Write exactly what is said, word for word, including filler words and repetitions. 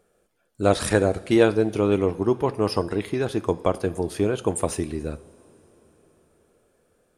Las jerarquías dentro de los grupos no son rígidas y comparten funciones con facilidad.